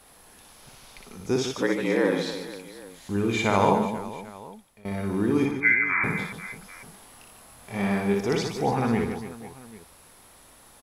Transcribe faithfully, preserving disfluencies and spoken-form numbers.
This creek here is really shallow and really and if there's a four hundred meter